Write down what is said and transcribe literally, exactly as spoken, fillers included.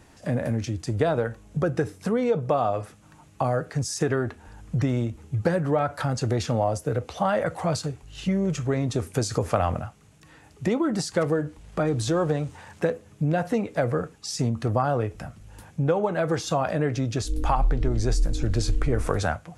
and energy together. But the three above are considered the bedrock conservation laws that apply across a huge range of physical phenomena. They were discovered by observing that nothing ever seemed to violate them. No one ever saw energy just pop into existence or disappear, for example.